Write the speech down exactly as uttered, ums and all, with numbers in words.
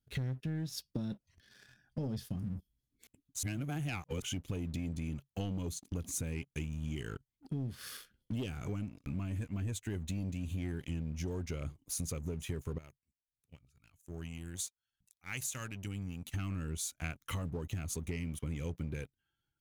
characters, but always fun. It's kind of a how I actually played D and D in almost, let's say, a year. Oof. Yeah, when my my history of D and D here in Georgia, since I've lived here for about, what is it now, four years, I started doing the encounters at Cardboard Castle Games when he opened it